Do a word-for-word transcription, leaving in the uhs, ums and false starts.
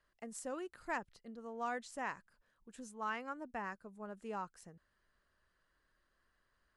And so he crept into the large sack, which was lying on the back of one of the oxen.